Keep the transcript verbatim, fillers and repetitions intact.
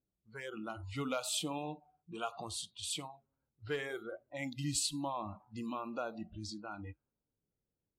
vers la violation de la Constitution, vers un glissement du mandat du président.